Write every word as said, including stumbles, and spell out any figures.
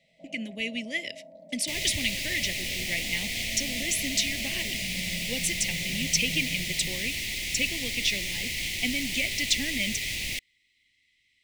in the way we live. And so I just want to encourage everybody right now to listen to your body. What's it telling you? Take an inventory, take a look at your life, and then get determined